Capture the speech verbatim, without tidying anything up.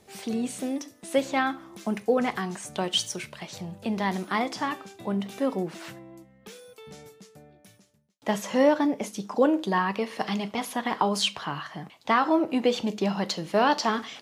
fließend, sicher und ohne Angst Deutsch zu sprechen, in deinem Alltag und Beruf. Das Hören ist die Grundlage für eine bessere Aussprache. Darum übe ich mit dir heute Wörter,